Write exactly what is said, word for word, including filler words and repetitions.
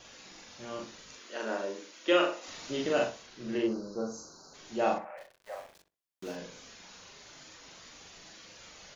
Yeah lah, cannot, you cannot blame because young, like